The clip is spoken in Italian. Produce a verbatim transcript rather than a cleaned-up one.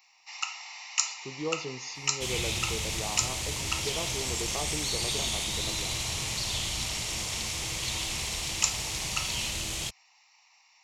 Studioso insigne della lingua italiana, è considerato uno dei padri della grammatica italiana.